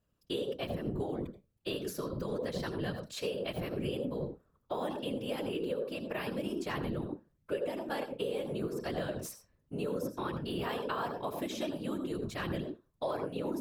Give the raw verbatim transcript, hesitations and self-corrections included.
एक F M gold, एक सौ दो दशमलव छह F M rainbow, all India radio के प्राइमरी चैनलों, ट्विटर पर air news alerts, news on A I R official YouTube channel और न्यूज